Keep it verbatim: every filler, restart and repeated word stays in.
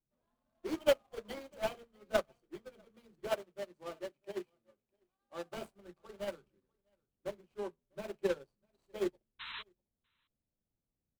Even if it means adding to the deficit, even if it means gutting things like education, our investment in clean energy, making sure Medicare is stable.